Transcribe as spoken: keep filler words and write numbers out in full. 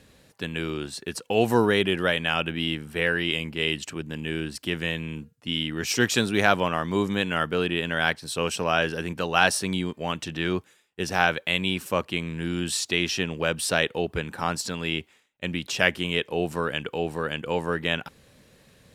the news. It's overrated right now to be very engaged with the news, given the restrictions we have on our movement and our ability to interact and socialize. I think the last thing you want to do is have any fucking news station website open constantly and be checking it over and over and over again.